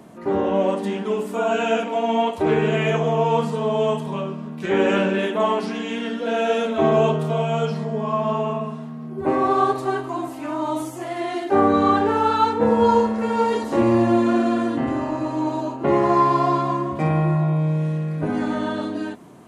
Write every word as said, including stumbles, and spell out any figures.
Quand il nous fait montrer aux autres quel évangile est notre joie, notre confiance est dans l'amour que Dieu nous porte.